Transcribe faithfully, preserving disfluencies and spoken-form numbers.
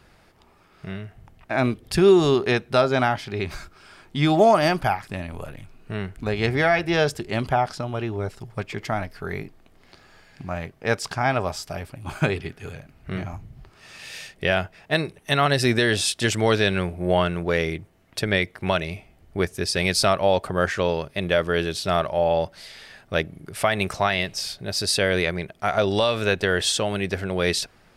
Mm. And two, it doesn't actually, you won't impact anybody. Mm. Like, if your idea is to impact somebody with what you're trying to create, like, it's kind of a stifling way to do it, mm. you know? Yeah. And, and honestly, there's, there's more than one way to make money with this thing. It's not all commercial endeavors. It's not all like finding clients necessarily. I mean, I, I love that there are so many different ways